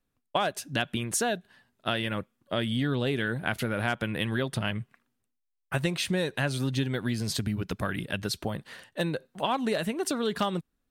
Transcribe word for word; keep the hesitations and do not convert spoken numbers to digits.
But that being said, uh, you know, a year later after that happened in real time, I think Schmidt has legitimate reasons to be with the party at this point. And oddly, I think that's a really common